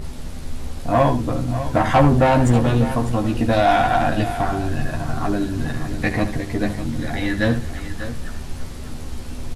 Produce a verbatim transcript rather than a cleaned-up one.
اه ب- بحاول بقى انزل بقى الفترة دي كده، الف على على الدكاترة كده في العيادات.